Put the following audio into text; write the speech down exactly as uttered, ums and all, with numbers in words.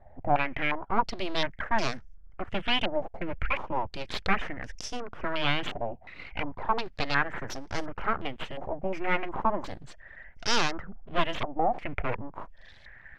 Diagram ought to be made clear. If the reader was to appreciate the expression of keen curiosity and coming fanaticism on the countenances of these Norman citizens, and, what is of most importance,